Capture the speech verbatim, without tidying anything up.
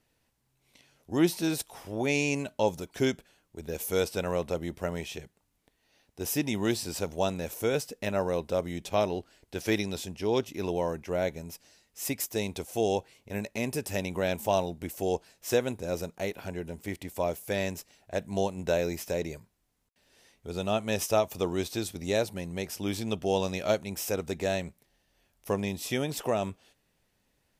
Roosters queen of the coop with their first N R L W premiership. The Sydney Roosters have won their first N R L W title, defeating the St George Illawarra Dragons sixteen to four in an entertaining grand final before seven thousand eight hundred fifty-five fans at Moreton Daily Stadium. It was a nightmare start for the Roosters, with Yasmin Meeks losing the ball in the opening set of the game. From the ensuing scrum,